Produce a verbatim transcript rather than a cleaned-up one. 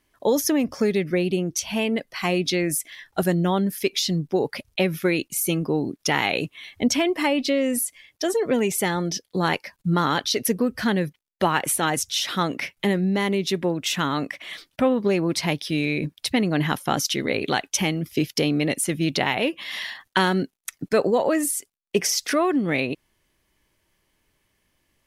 also included reading ten pages of a non-fiction book every single day. And ten pages doesn't really sound like much. It's a good kind of bite-sized chunk and a manageable chunk. Probably will take you, depending on how fast you read, like ten, fifteen minutes of your day. Um, but what was extraordinary